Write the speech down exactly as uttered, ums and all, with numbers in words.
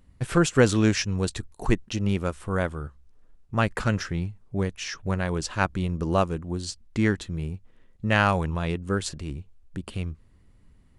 My first resolution was to quit Geneva forever. My country, which, when I was happy and beloved, was dear to me, now in my adversity became